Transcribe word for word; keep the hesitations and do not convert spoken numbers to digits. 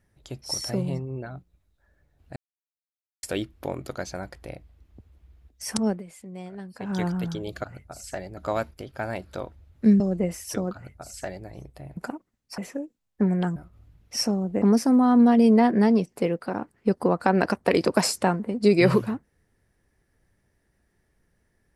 結構大そう、変な、テスト一本とかじゃなくて、そうですね。なんか、積極的にかされの変わっていかないとうん、そうです、そう評価がです。されないみたいなんか、そうです。でもなんか、な。そうで、そもそもあんまりな、何言ってるかよくわかんなかったりとかしたんで、授業うん。が。